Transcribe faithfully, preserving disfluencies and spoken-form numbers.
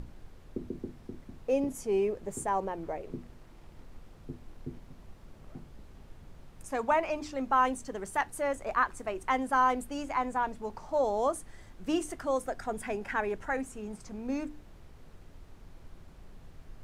into the cell membrane. So when insulin binds to the receptors, it activates enzymes. These enzymes will cause vesicles that contain carrier proteins to move